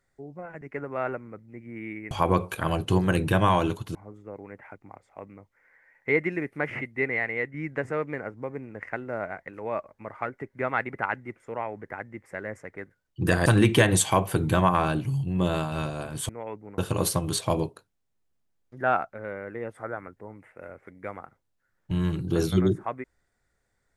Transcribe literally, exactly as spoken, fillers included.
وبعد كده بقى لما بنيجي نخرج صحابك عملتهم من الجامعة ولا كنت؟ نهزر ونضحك مع اصحابنا. هي دي اللي بتمشي الدنيا يعني، هي دي ده سبب من اسباب ان خلى اللي هو مرحلة الجامعة دي بتعدي بسرعة وبتعدي بسلاسة كده. ده كان ليك يعني صحاب في الجامعة اللي هم صحاب نقعد داخل ونهزر. أصلا بصحابك؟ لا آه ليا اصحابي عملتهم في في الجامعة. امم بس يعني انا دول. اصحابي